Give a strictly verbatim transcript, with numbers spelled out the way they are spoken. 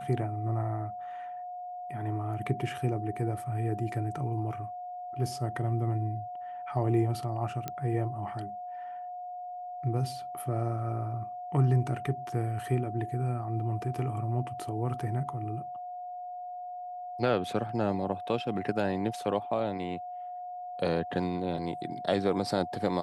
أخيرًا إن أنا يعني ما ركبتش خيل قبل كده، فهي دي كانت أول مرّة. لسه الكلام ده من حوالي مثلًا عشر أيام أو حاجة. بس، فقُل لي أنت ركبت خيل قبل كده عند منطقة الأهرامات واتصوّرت هناك والّا لأ؟ لا بصراحة أنا ما روحتهاش قبل كده، يعني نفسي أروحها يعني. آه، كان يعني عايز مثلا أتفق مع